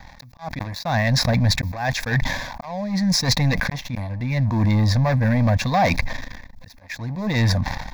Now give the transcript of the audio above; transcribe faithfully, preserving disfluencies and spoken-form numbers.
of popular science, like Mister Blatchford, are always insisting that Christianity and Buddhism are very much alike, especially Buddhism.